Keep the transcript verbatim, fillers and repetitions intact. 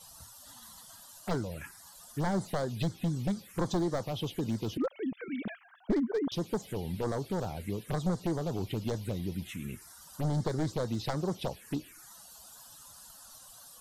Allora, l'Alfa G T V procedeva a passo spedito su... Sottofondo l'autoradio trasmetteva la voce di Azeglio Vicini. Un'intervista di Sandro Cioppi